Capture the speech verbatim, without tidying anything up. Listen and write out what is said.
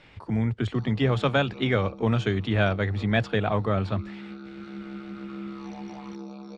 kommunens beslutning. De har jo så valgt ikke at undersøge de her, hvad kan man sige, materielle afgørelser.